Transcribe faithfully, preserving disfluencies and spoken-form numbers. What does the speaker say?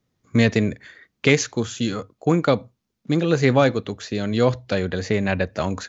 mietin keskus, kuinka, minkälaisia vaikutuksia on johtajuudella siinä, että onko